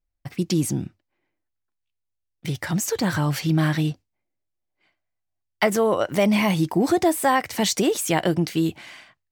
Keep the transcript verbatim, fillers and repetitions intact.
wie diesem. Wie kommst du darauf, Himari? Also, wenn Herr Higure das sagt, verstehe ich's ja irgendwie.